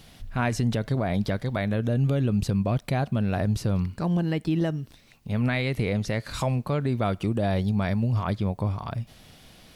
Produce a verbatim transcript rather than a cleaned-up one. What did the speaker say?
Hi, xin chào các bạn, chào các bạn đã đến với Lùm Xùm Podcast. Mình là em Xùm. Còn mình là chị Lùm. Ngày hôm nay thì em sẽ không có đi vào chủ đề, nhưng mà em muốn hỏi chị một câu hỏi.